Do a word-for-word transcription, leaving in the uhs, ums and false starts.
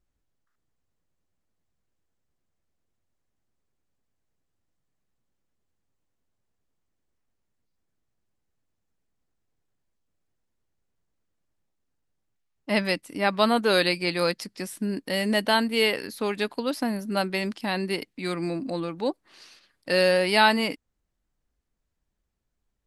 Evet ya, bana da öyle geliyor açıkçası. E, neden diye soracak olursan, en azından benim kendi yorumum olur bu. E, yani